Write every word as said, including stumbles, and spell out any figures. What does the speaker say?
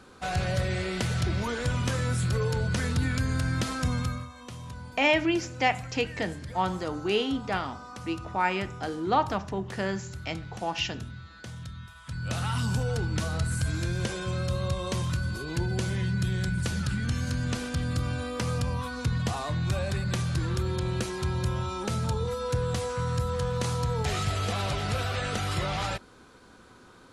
Every step taken on the way down required a lot of focus and caution.